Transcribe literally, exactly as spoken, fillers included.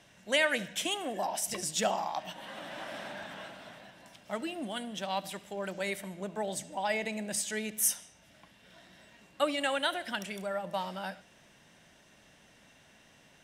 Larry King lost his job. Are we one jobs report away from liberals rioting in the streets? Oh, you know, another country where Obama